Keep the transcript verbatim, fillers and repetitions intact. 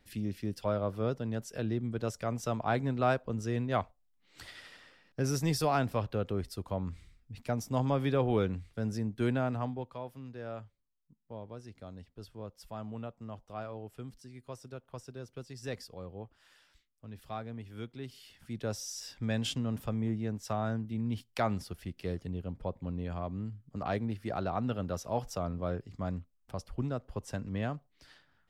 viel, viel teurer wird. Und jetzt erleben wir das Ganze am eigenen Leib und sehen, ja, es ist nicht so einfach, da durchzukommen. Ich kann es nochmal wiederholen. Wenn Sie einen Döner in Hamburg kaufen, der, boah, weiß ich gar nicht, bis vor zwei Monaten noch drei Euro fünfzig gekostet hat, kostet er jetzt plötzlich sechs Euro. Und ich frage mich wirklich, wie das Menschen und Familien zahlen, die nicht ganz so viel Geld in ihrem Portemonnaie haben. Und eigentlich wie alle anderen das auch zahlen, weil ich meine, fast hundert Prozent mehr.